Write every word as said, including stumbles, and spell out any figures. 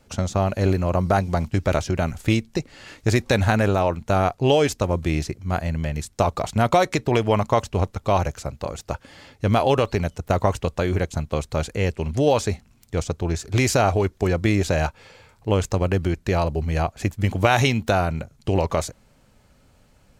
saan Elli Nooran Bang Bang Typerä sydän -fiitti. Ja sitten hänellä on tämä loistava biisi Mä en menis takas. Nämä kaikki tuli vuonna kaksituhattakahdeksantoista. Ja mä odotin, että tämä kaksituhattayhdeksäntoista olisi Eetun vuosi, jossa tulisi lisää huippuja biisejä, loistava debyyttialbumi ja sitten niin kuin vähintään tulokas